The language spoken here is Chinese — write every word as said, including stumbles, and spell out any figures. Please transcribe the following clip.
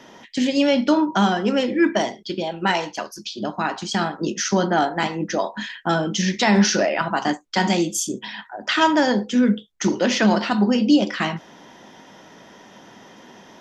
就是因为东呃，因为日本这边卖饺子皮的话，就像你说的那一种，呃，就是蘸水，然后把它粘在一起，呃，它的就是煮的时候它不会裂开。